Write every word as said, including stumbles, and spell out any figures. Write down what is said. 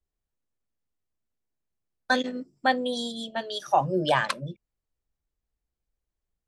มันมันมีมันมีของอยู่อย่างนี้